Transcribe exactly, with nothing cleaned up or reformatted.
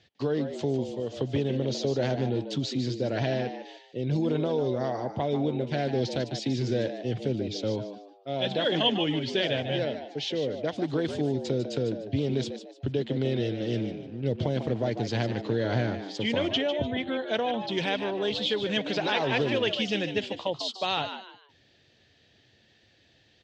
grateful for, for being in Minnesota, having the two seasons that I had. And who would have known, I, I probably wouldn't have had those type of seasons at, in Philly. So uh, it's very humble of you to say that, man. Yeah, for sure. Definitely grateful to to be in this predicament and, and you know, playing for the Vikings and having the career I have. So Do you far. know Jalen Reagor at all? Do you have a relationship with him? Because I, really. I feel like he's in a difficult spot.